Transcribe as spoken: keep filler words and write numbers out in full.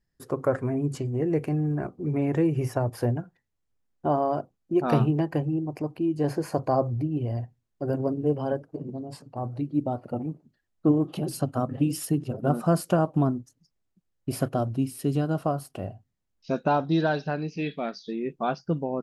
तो करना ही चाहिए, लेकिन मेरे हिसाब से ना आ, ये हाँ। कहीं ना कहीं मतलब कि जैसे शताब्दी है, अगर वंदे भारत के अंदर मैं शताब्दी की बात करूं, तो क्या शताब्दी से ज़्यादा हाँ। फास्ट आप मानते हैं कि शताब्दी से ज़्यादा फास्ट है? शताब्दी राजधानी से ही फास्ट है, ये फास्ट तो बहुत